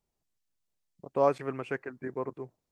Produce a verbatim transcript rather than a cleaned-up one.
ما تقعش في المشاكل دي برضو.